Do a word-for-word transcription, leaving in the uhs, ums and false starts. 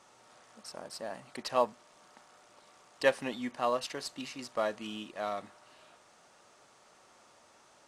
Besides, yeah, you could tell definite Eupalestra species by the um,